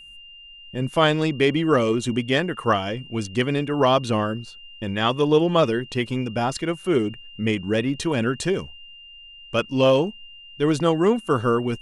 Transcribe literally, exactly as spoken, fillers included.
And finally, baby Rose, who began to cry, was given into Rob's arms, and now the little mother, taking the basket of food, made ready to enter too. But lo, there was no room for her with